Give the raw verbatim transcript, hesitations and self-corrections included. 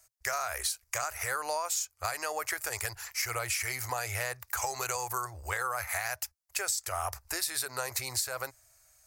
Guys, got hair loss? I know what you're thinking. Should I shave my head, comb it over, wear a hat? Just stop. This is a nineteen seventy...